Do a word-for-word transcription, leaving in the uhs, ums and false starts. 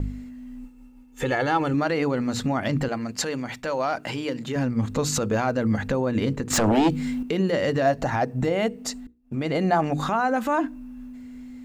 في الإعلام المرئي والمسموع أنت لما تسوي محتوى هي الجهة المختصة بهذا المحتوى اللي أنت تسويه، إلا إذا تحديت من إنها مخالفة